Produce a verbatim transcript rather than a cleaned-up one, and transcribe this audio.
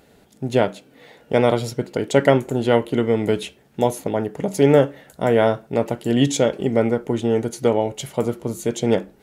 dziać. Ja na razie sobie tutaj czekam, poniedziałki lubią być mocno manipulacyjne, a ja na takie liczę i będę później decydował, czy wchodzę w pozycję, czy nie.